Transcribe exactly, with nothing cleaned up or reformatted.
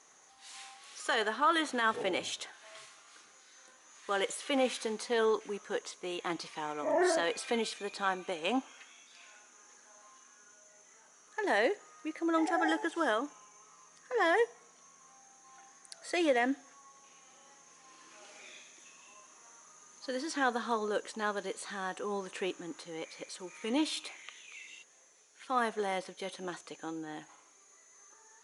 So the hull is now finished. Well, it's finished until we put the anti-foul on, so it's finished for the time being. Hello, you come along to have a look as well? Hello. See you then. So this is how the hull looks now that it's had all the treatment to it. It's all finished. Five layers of Getomastic on there.